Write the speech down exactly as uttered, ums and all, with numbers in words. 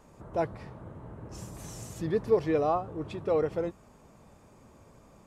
tak si vytvořila určitou referenci.